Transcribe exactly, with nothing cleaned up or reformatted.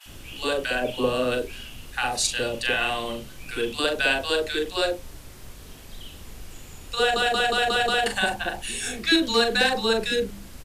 Blood, bad blood, half step down. Good blood, bad blood, good blood. Blood, blood, blood, blood, blood, blood. Good blood, bad blood, good